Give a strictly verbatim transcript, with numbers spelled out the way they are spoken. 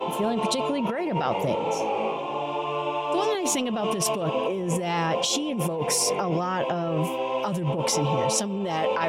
feeling particularly great about things. The one nice thing about this book is that she invokes a lot of other books in here, some that I